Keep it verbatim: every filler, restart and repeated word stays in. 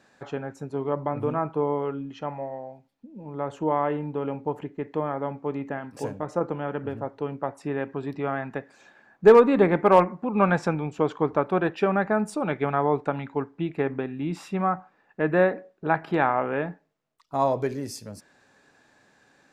cioè nel senso che ho Mhm. abbandonato, diciamo, la sua indole un po' fricchettona da un po' di tempo. Sì. In passato mi avrebbe Mhm. fatto impazzire positivamente. Devo dire che però, pur non essendo un suo ascoltatore, c'è una canzone che una volta mi colpì, che è bellissima, ed è La chiave. Ah, oh, bellissima.